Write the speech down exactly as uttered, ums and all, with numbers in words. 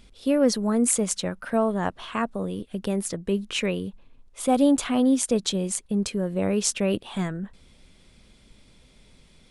Here was one sister curled up happily against a big tree, setting tiny stitches into a very straight hem.